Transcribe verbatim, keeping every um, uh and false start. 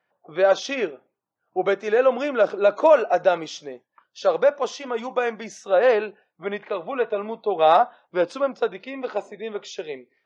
ועשיר, ובית הלל אומרים לכל אדם משנה, שהרבה פושעים היו בהם בישראל ונתקרבו לתלמוד תורה ויצאו מהם צדיקים וחסידים וכשרים.